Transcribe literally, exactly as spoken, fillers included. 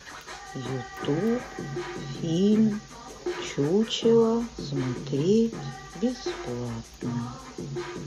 ютуб фильм чучело смотреть бесплатно.